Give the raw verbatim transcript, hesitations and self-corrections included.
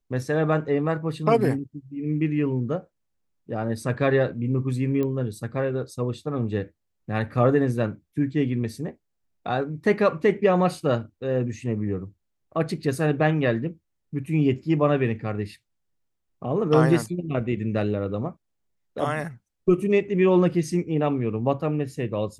Mesela ben Enver Paşa'nın Tabii. bin dokuz yüz yirmi bir yılında, yani Sakarya bin dokuz yüz yirmi yılından önce, Sakarya'da savaştan önce, yani Karadeniz'den Türkiye'ye girmesini yani tek tek bir amaçla e, düşünebiliyorum. Açıkçası hani ben geldim. Bütün yetkiyi bana verin kardeşim. Anladın mı? Aynen. Öncesinde neredeydin derler adama. Ya, Aynen. kötü niyetli bir olana kesin inanmıyorum. Vatan ne sevdalısı